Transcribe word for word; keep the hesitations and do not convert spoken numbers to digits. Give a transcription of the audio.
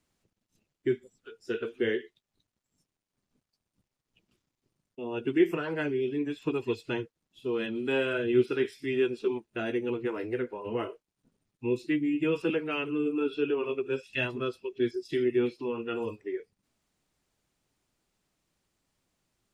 Quick setup guide. Uh, to be frank, I'm using this for the first time. So, എൻ്റെ user എക്സ്പീരിയൻസും കാര്യങ്ങളൊക്കെ ഭയങ്കര കുറവാണ്. Mostly videos എല്ലാം കാണുന്നതെന്ന് വെച്ചാൽ വളരെ best cameras four three sixty videos എന്ന് പറഞ്ഞിട്ടാണ് വന്നിരിക്കുന്നത്.